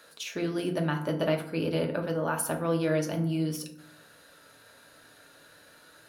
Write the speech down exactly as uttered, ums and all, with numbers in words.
Truly the method that I've created over the last several years and used